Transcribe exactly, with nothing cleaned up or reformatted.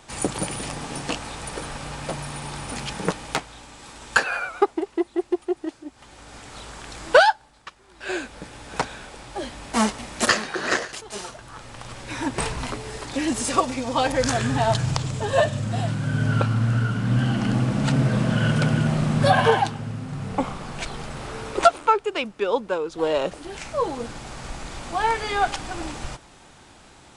It's soapy water in my mouth. What the fuck did they build those with? No. Why are they not coming?